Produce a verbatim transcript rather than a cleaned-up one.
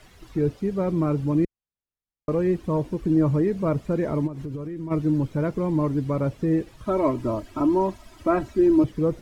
سیاسی و مرزبانی برای توافق نهایی بر سر علامتگذاری مرز مشترک را مورد بررسی قرار داد. اما بحث مشکلات